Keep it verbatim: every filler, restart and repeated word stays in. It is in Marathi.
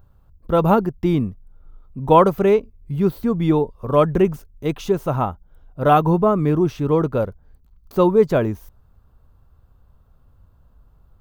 प्रभाग तीन गॉडफ्रे युस्यूबियो रॉड्रिग्ज एकशे सहा राघोबा मेरू शिरोडकर चव्वेचाळीस